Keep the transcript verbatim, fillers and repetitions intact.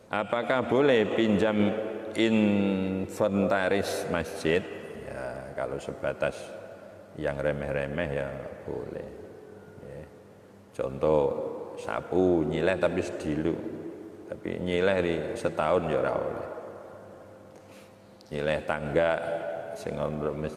Apakah boleh pinjam inventaris masjid? Ya, kalau sebatas yang remeh-remeh ya boleh. Ya. Contoh sapu nyileh tapi sedilu, tapi nyileh di setahun ya ora oleh. Nyileh tangga sing ono